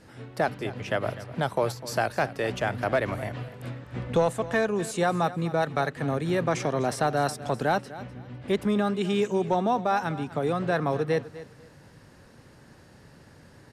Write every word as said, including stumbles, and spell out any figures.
تقدیم می شود. نخست سرخط چند خبر مهم. توافق روسیه مبنی بر برکناری بشار الاسد از قدرت، اطمیناندهی اوباما به امریکایان در مورد